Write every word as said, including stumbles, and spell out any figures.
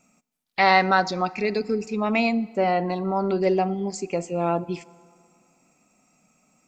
Eh, immagino, ma credo che ultimamente nel mondo della musica sia difficile